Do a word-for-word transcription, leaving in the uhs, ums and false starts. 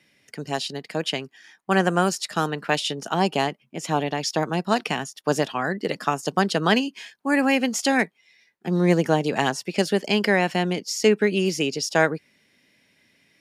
Compassionate Coaching. One of the most common questions I get is, how did I start my podcast? Was it hard? Did it cost a bunch of money? Where do I even start? I'm really glad you asked, because with Anchor F M, it's super easy to start recording